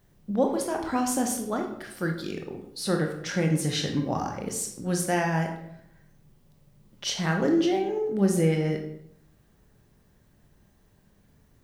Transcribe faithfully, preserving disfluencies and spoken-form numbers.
What was that process like for you, sort of transition wise? Was that challenging? Was it